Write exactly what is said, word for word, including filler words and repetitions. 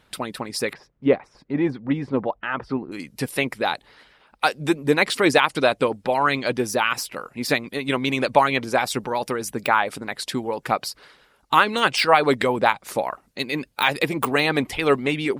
twenty twenty-six. Yes, it is reasonable, absolutely, to think that. Uh, the, the next phrase after that, though, barring a disaster, he's saying, you know, meaning that barring a disaster, Berhalter is the guy for the next two World Cups. I'm not sure I would go that far. And, and I, I think Graham and Taylor maybe